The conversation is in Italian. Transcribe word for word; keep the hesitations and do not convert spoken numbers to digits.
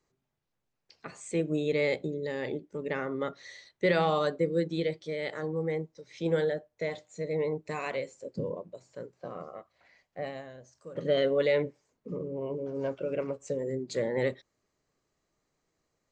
a seguire il, il programma, però devo dire che al momento fino alla terza elementare è stato abbastanza eh, scorrevole, mm, una programmazione del genere.